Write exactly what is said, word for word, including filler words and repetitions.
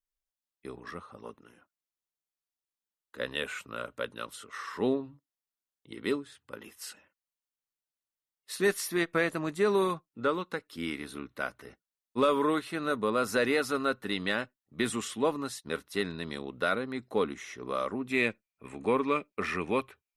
и уже холодную. Конечно, поднялся шум, явилась полиция. Следствие по этому делу дало такие результаты. Лаврухина была зарезана тремя, безусловно, смертельными ударами колющего орудия в горло, живот